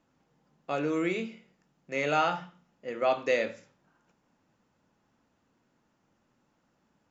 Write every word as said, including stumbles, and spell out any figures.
Alluri Neila and Ramdev